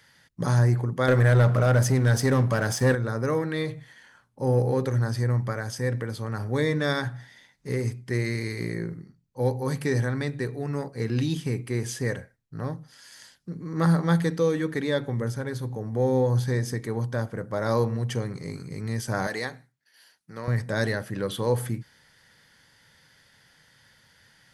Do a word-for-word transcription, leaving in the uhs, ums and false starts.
Vas a disculpar, mira la palabra así, nacieron para ser ladrones, o otros nacieron para ser personas buenas, este, o, o es que realmente uno elige qué ser, ¿no? Más, más que todo yo quería conversar eso con vos, sé, sé que vos estás preparado mucho en, en- en esa área, ¿no? Esta área filosófica.